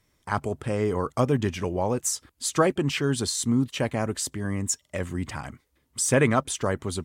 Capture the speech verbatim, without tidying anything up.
Apple Pay or other digital wallets, Stripe ensures a smooth checkout experience every time. Setting up Stripe was a